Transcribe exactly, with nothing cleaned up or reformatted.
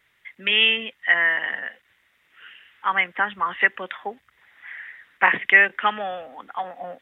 Mais euh, en même temps, je m'en fais pas trop. Parce que comme on, on,